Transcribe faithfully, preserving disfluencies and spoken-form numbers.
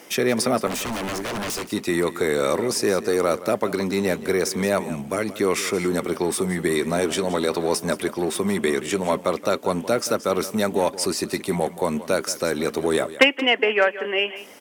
Šeriems metams šiandien mes galime sakyti, jog Rusija tai yra ta pagrindinė grėsmė Baltijos šalių nepriklausomybei, na ir žinoma Lietuvos nepriklausomybei ir žinoma per tą kontekstą, per sniego susitikimo kontekstą Lietuvoje. Taip nebejotinai.